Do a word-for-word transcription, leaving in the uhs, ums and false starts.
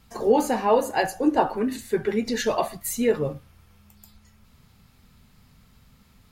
Große Haus als Unterkunft für britische Offiziere.